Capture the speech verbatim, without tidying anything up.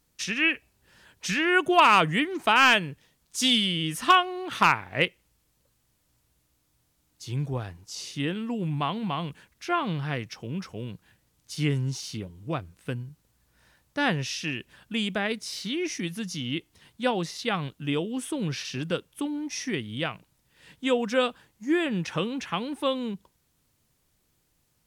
直直挂云帆济沧海。尽管前路茫茫，障碍重重，艰险万分，但是李白期许自己要像刘宋时的宗悫一样，有着愿乘长风